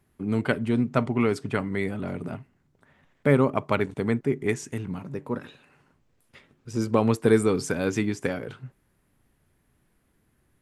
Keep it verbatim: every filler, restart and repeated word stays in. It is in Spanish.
Nunca, yo tampoco lo he escuchado en mi vida, la verdad. Pero aparentemente es el mar de Coral. Entonces vamos tres dos. Ah, sigue usted a ver.